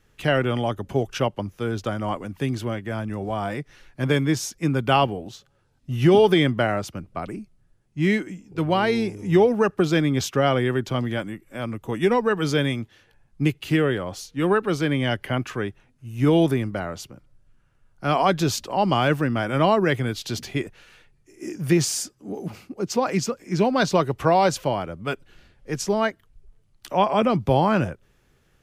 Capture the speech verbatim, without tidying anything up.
carried on like a pork chop on Thursday night when things weren't going your way, and then this in the doubles, you're the embarrassment, buddy. You, the way you're representing Australia every time you go out on the court, you're not representing Nick Kyrgios. You're representing our country. You're the embarrassment. Uh, I just, I'm over him, mate, and I reckon it's just hit this. It's like he's he's almost like a prize fighter, but it's like I, I don't buy in it.